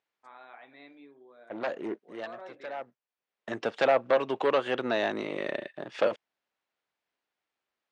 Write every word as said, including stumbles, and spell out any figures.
مع عمامي و لا ي- يعني انت وقرايبي يعني. بتلعب انت بتلعب برضو كرة غيرنا يعني ف...